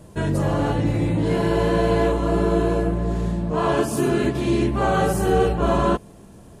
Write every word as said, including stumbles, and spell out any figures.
Ta lumière à ceux qui passent par.